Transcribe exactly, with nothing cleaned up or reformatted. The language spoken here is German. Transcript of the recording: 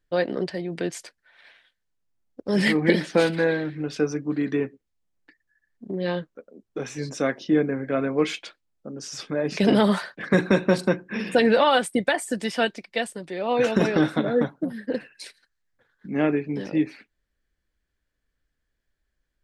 Leuten unterjubelst. Das ist Und auf jeden Fall eine, eine sehr, sehr gute Idee. ja, Dass ich ihnen sage, hier, nehme gerade Wurst, dann ist es eine echte. genau. Sagen sie, oh, das ist die beste, die ich heute gegessen habe. Oh, ja, ja, ja, vielleicht. Ja, Ja. definitiv.